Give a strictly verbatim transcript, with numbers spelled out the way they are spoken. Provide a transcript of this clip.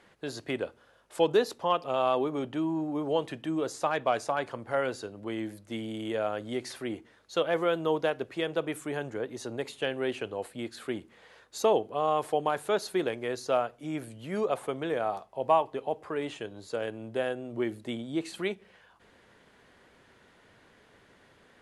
This is Peter. For this part, uh, we will do. We want to do a side-by-side comparison with the uh, E X three. So everyone know that the P M W three hundred is the next generation of E X three. So uh, for my first feeling is, uh, if you are familiar about the operations and then with the E X three,